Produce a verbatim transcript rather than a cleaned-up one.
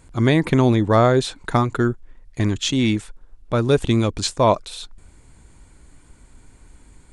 A man can only rise, conquer, and achieve by lifting up his thoughts.